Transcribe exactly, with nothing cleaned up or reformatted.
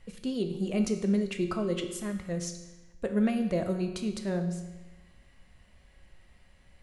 Fifteen, he entered the military college at Sandhurst, but remained there only two terms.